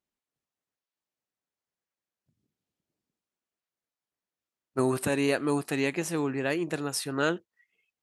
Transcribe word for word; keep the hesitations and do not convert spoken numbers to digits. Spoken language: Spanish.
Me gustaría, me gustaría que se volviera internacional